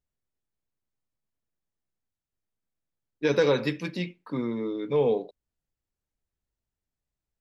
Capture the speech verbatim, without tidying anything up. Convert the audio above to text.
いや、だからディプティックの